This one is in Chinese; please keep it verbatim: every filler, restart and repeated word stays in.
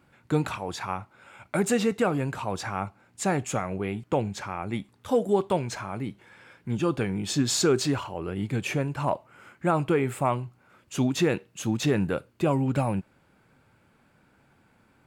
跟考察，而这些调研考察再转为洞察力。透过洞察力，你就等于是设计好了一个圈套，让对方逐渐逐渐的掉入到